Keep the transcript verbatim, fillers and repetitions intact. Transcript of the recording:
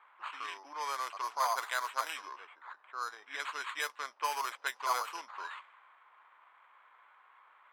Sí, uno de nuestros más cercanos amigos. Y eso es cierto en todo el espectro de asuntos.